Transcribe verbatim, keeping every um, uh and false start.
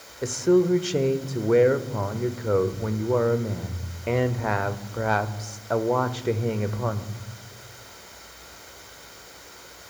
a silver chain to wear upon your coat when you are a man, and have, perhaps, a watch to hang upon it.